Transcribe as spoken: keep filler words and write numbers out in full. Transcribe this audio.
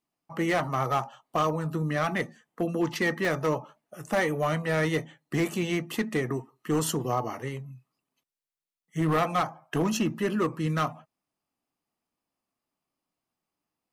ပေးရမှာကပါဝင်သူများနဲ့ပုံမချေပြတ်သောအသိအဝိုင်းများရဲ့ဘေးကင်းရေးဖြစ်တယ်လို့ပြောဆိုသွားပါတယ်။အီရန်ကဒုံးကျည်ပစ်လွှတ်ပြီးနောက်